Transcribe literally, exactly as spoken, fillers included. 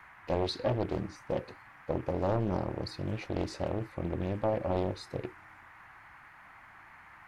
There is evidence that Belbelelma was initially settled from the nearby Oyo State.